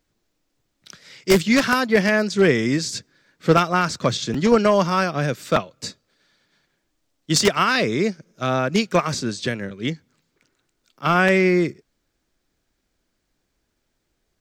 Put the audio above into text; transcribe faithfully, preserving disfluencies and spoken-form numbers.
If you had your hands raised for that last question, you will know how I have felt. You see, I uh, need glasses generally. I